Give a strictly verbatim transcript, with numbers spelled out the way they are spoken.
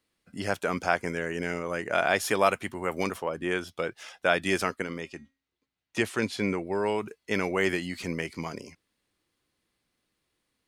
You have to unpack in there, you know, like, I I see a lot of people who have wonderful ideas, but the ideas aren't gonna make a difference in the world in a way that you can make money.